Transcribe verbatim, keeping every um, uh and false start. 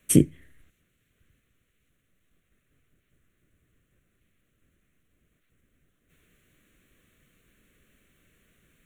系。